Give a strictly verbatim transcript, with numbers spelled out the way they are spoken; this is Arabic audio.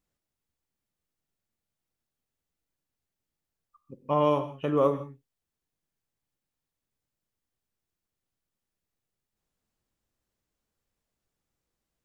اه، حلو قوي.